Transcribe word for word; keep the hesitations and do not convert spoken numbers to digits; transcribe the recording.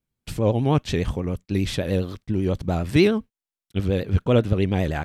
פלטפורמות שיכולות להישאר תלויות באוויר, ו- וכל הדברים האלה.